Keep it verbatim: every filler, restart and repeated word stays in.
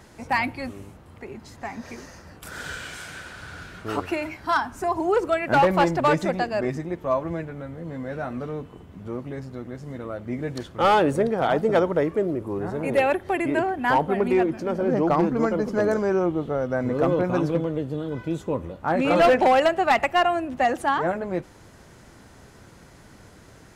Thank you, Tej. Thank you. Okay. Huh. So who is going to talk first about Chota Garu? Basically problem ఏంటంటే మీ మీద అందరూ జోకులు వేసి జోకులు వేసి మీరు అలా డిగ్రేడ్ చేసుకుంటారు. ఆ నిజంగా ఐ థింక్ అదొకటి అయిపోయింది మీకు. ఇది ఎవరికి పడిందో నాకు కాంప్లిమెంట్ ఇచ్చినా సరే కాంప్లిమెంట్ ఇచ్చినా కానీ మీరు దాన్ని కాంప్లిమెంట్ ఇచ్చినా తీసుకోవట్లేదు. మీలో పోల్డంత వెటకారం ఉంది తెలుసా? ఏమంటే మీరు